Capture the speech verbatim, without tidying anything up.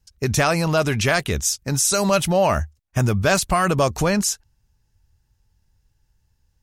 Italian leather jackets, and so much more. And the best part about Quince?